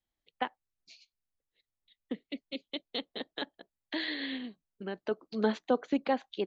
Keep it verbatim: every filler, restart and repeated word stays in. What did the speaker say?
Ta- Una to- unas tóxicas que